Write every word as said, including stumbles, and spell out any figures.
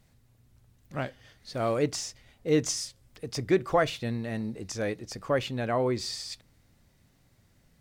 Right. So it's it's it's a good question, and it's a it's a question that always